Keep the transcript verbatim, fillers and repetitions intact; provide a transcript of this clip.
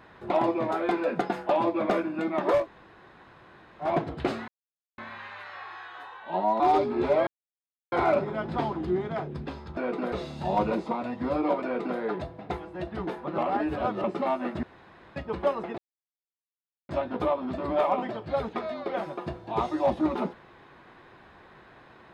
All the ladies, all the ladies in the room. Oh, yeah. You hear that, Tony? You hear that? Oh, they're sounding good over there, Dave. Yes, they do. But the lights are they're sounding good. I think the fellas can I think the fellas can do better. I think the fellas can do better. All right, we're going to see what the